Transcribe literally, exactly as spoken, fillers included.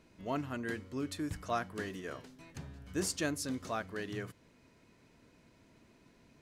one hundred Bluetooth clock radio. This Jensen clock radio